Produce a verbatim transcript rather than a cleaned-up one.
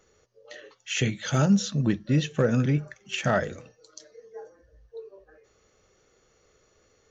Shake hands with this friendly child.